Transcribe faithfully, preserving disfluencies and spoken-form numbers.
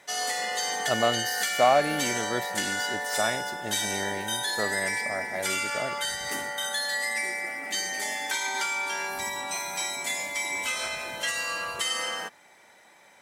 Among Saudi universities, its science and engineering programs are highly regarded.